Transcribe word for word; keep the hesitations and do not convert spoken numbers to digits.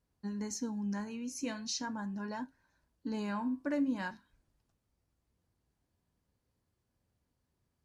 de Segunda División llamándola León Premier.